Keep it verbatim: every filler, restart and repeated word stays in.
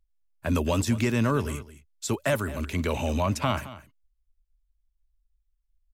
and the ones who get in early so everyone can go home on time.